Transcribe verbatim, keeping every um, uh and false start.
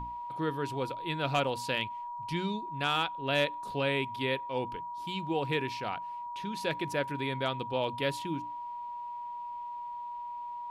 Rivers was in the huddle saying, do not let Clay get open. He will hit a shot. Two seconds after they inbound the ball, guess who